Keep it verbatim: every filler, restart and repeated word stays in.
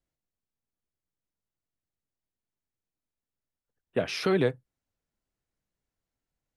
Ya şöyle